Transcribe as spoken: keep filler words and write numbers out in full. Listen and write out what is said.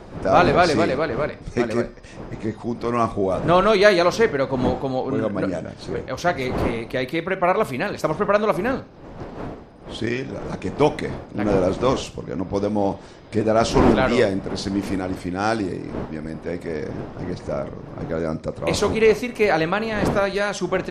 Vale, vale, sí. vale, vale, vale, es, vale, que, vale. es que juntos no han jugado. No, no, ya, ya lo sé, pero como... como Juegan no, mañana, sí. O sea, que, que, que hay que preparar la final. ¿Estamos preparando la final? Sí, la, la que toque, la una que... de las dos, porque no podemos... Quedará solo claro. un día entre semifinal y final y, y obviamente hay que, hay que estar, hay que adelantar trabajo. Eso quiere decir que Alemania está ya súper